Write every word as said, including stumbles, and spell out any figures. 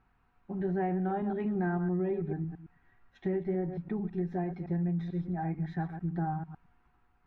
Unter seinem neuen Ringnamen Raven stellte er die dunkle Seite der menschlichen Eigenschaften dar.